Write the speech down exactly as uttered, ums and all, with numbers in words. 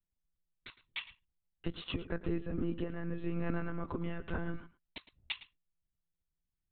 Ekicweka teezamiiga na nizingana na makumi ataano.